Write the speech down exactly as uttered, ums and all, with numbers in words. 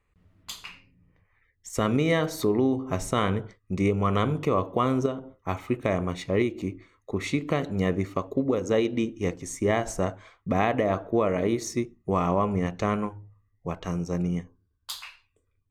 Samia Suluhu Hassan ndiye mwanamke wa kwanza Afrika ya Mashariki kushika nyadhifa kubwa zaidi ya kisiasa baada ya kuwa rais wa awamu ya tano wa Tanzania.